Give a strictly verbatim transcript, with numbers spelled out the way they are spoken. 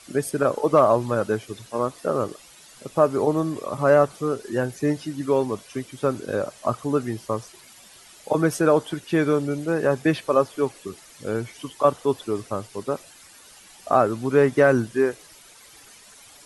Mesela o da Almanya'da yaşıyordu falan filan ama e, tabii onun hayatı yani seninki gibi olmadı. Çünkü sen e, akıllı bir insansın. O mesela o Türkiye'ye döndüğünde yani beş parası yoktu. E, Stuttgart'ta oturuyordu kanka o da. Abi buraya geldi.